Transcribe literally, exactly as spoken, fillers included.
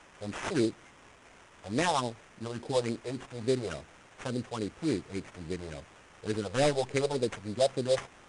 and C. And now you're recording H D video, seven twenty p H D video. There's an available cable that you can get to this